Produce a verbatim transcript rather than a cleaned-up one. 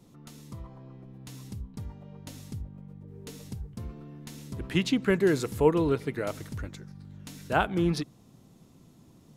The Peachy printer is a photolithographic printer. That means